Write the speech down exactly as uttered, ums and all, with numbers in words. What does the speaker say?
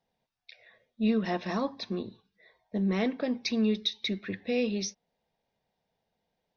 You have helped me. The man continued to prepare his